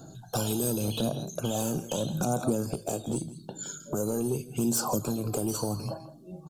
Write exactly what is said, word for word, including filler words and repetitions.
Tyler later ran an art gallery at the Beverly Hills Hotel in California.